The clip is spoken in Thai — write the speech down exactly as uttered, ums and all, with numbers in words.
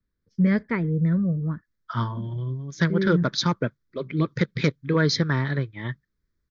เนื้อไก่หรือเนื้อหมูอ่ะอ๋อแสดงว่าเธอแบบคือชอบแบบรสรสเผ็ดเผ็ดด้วยใช่ไหมอะไรอย่างเงี้ย